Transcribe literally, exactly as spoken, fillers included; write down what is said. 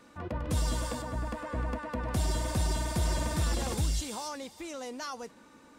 Hoochie horny feeling now it